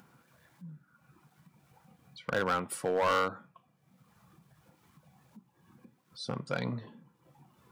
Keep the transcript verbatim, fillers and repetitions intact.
It's right around four something.